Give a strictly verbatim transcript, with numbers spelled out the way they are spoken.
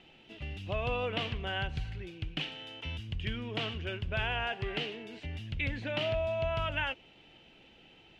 Hold on my sleeve, two hundred bodies is all I